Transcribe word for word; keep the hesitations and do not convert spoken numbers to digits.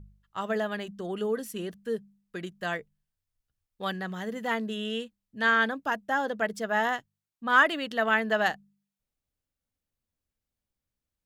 அவள் அவனை தோளோடு சேர்த்து பிடித்தாள். உன்ன மாதிரி தாண்டி, நானும் பத்தாவது படிச்சவ, மாடி வீட்ல வாழ்ந்தவ.